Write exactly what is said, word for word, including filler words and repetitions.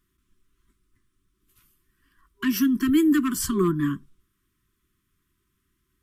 Ajuntament de Barcelona.